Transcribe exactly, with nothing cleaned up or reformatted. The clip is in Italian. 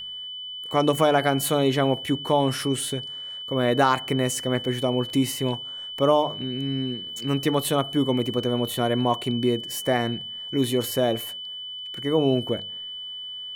quando fai la canzone diciamo più conscious come Darkness, che a me è piaciuta moltissimo, però mh, non ti emoziona più come ti poteva emozionare Mockingbird, Stan, Lose Yourself, perché comunque